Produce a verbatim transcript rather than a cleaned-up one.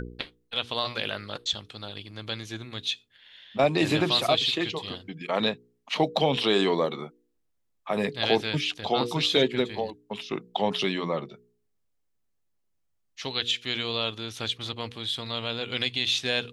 Fener falan da elendi Şampiyonlar Ligi'nde. Ben izledim maçı. Ben de izledim. Defans Abi şey çok yani. Kötüydü. Hani çok kontra yiyorlardı. Hani evet, korkunç evet, korkunç şekilde kontra, kontra yiyorlardı. Çok açık veriyorlardı. Saçma sapan pozisyonlar verdiler. Öne geçtiler.